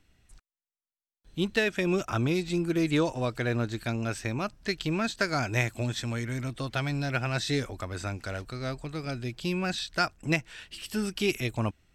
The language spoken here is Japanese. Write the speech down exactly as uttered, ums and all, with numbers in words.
インター エフエム アメージングレディオ、お別れの時間が迫ってきましたがね、今週もいろいろとためになる話、岡部さんから伺うことができましたね。引き続き、えー、この